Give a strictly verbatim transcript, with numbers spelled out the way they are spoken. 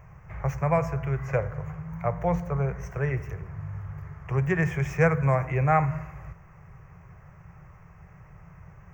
основал Святую Церковь, апостолы-строители, трудились усердно, и нам